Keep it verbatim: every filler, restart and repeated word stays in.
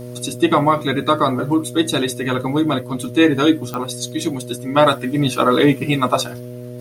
Sest iga maakleri taga on veel hulk spetsialiste, kellega on võimalik konsulteerida õigusalastes küsimustes ning määrata kinnisvarale õige hinnatase.